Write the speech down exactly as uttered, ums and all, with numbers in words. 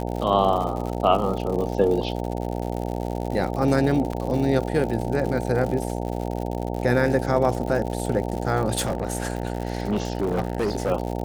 Aa, tarhana çorbası sevilir. Ya anneannem onu yapıyor bizde. Mesela biz genelde kahvaltıda hep sürekli tarhana çorbası. Mis gibi. Süper.